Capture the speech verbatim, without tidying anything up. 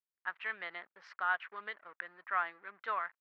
After a minute, the Scotch woman opened the drawing-room door.